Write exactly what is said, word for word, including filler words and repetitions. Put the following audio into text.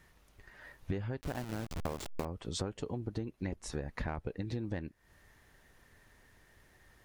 Wer heute ein neues Haus baut, sollte unbedingt Netzwerkkabel in den Wänden